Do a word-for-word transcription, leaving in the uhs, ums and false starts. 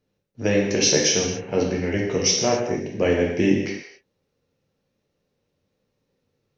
The intersection has been reconstructed by the Big